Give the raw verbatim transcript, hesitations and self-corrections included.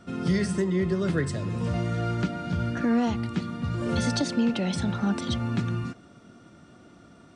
Use the new delivery terminal. Correct. Is it just me or do I sound haunted?